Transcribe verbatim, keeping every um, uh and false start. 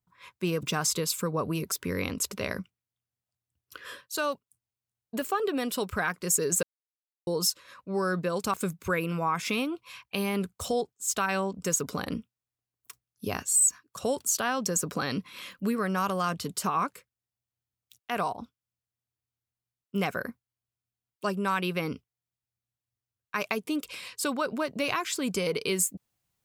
be of justice for what we experienced there. So the fundamental practices were built off of brainwashing and cult-style discipline. Yes, cult-style discipline. We were not allowed to talk at all. Never. Like, not even... I, I think... So what, what they actually did is